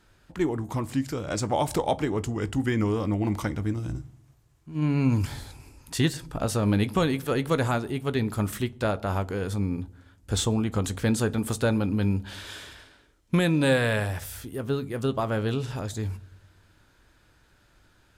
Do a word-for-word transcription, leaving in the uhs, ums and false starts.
Oplever du konflikter? Altså, hvor ofte oplever du, at du vil noget, og nogen omkring dig vil noget andet? Mm, tit, altså, men ikke, på, ikke, ikke, hvor det har, ikke hvor det er en konflikt, der, der har sådan personlige konsekvenser i den forstand, men, men, men øh, jeg, ved, jeg ved bare, hvad jeg vil. Altså det.